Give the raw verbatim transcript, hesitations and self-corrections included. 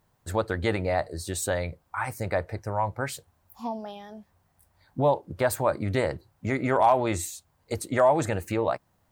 is what they're getting at is just saying, I think I picked the wrong person. Oh, man. Well, guess what? You did. You're, you're always, it's, you're always going to feel like